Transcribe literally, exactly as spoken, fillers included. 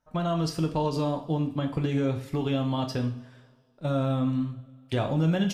Mein Name ist Philipp Hauser und mein Kollege Florian Martin. Ähm, ja, und im Management